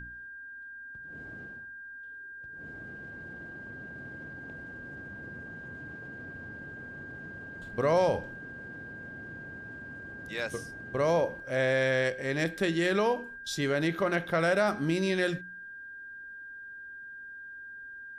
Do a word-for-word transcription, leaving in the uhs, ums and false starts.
Bro. Yes. Bro, eh, en este hielo, si venís con escalera, mini en el...